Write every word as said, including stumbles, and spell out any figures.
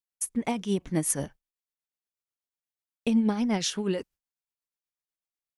Ergebnisse. In meiner Schule